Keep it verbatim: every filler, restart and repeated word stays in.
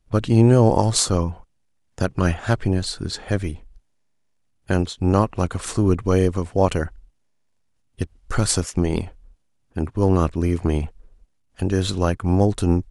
But you know also that my happiness is heavy, and not like a fluid wave of water. It presseth me, and will not leave me, and is like molten